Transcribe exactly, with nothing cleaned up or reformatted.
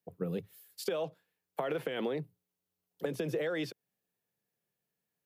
really. Still, part of the family. And since Aries